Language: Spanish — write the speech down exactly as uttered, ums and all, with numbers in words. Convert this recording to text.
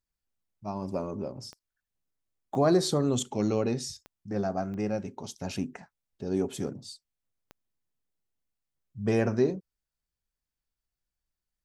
Vamos, vamos, vamos. ¿Cuáles son los colores de la bandera de Costa Rica? Te doy opciones. Verde,